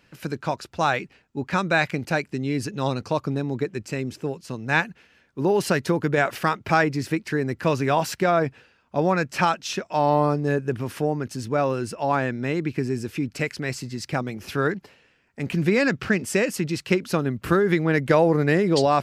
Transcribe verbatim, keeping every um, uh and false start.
for the Cox Plate. We'll come back and take the news at nine o'clock and then we'll get the team's thoughts on that. We'll also talk about front pages victory in the Kosciuszko. I want to touch on the, the performance as well as I Am Me because there's a few text messages coming through. And can Vienna Princess, who just keeps on improving, win a golden eagle after